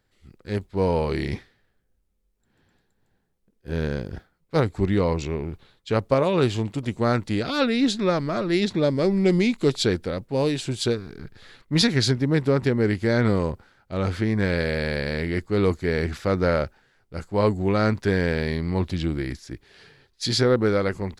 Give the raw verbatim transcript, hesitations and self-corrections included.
e poi eh, però è curioso, cioè a parole sono tutti quanti ah l'Islam, ah l'Islam è un nemico eccetera, poi succede, mi sa che il sentimento anti-americano alla fine è quello che fa da, da coagulante in molti giudizi. Ci sarebbe da raccontare